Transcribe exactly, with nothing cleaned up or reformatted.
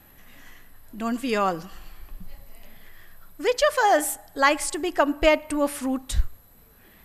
Don't we all? Which of us likes to be compared to a fruit?